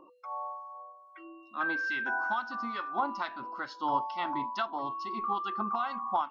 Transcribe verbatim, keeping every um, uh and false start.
Let me see. The quantity of one type of crystal can be doubled to equal the combined quantity